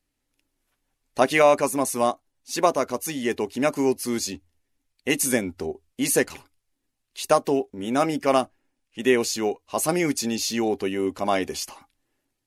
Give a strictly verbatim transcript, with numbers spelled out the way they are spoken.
滝川一益は柴田勝家と気脈を通じ、越前と伊勢から、北と南から秀吉を挟み撃ちにしようという構えでした。